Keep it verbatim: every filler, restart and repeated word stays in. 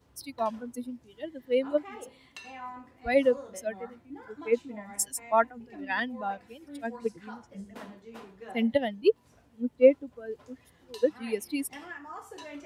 sixty compensation period. The framework is provide a certainty to pay finance as part of the grand bargain struck between the center and, center and the state to pu- push through the G S T scheme. And I'm also going to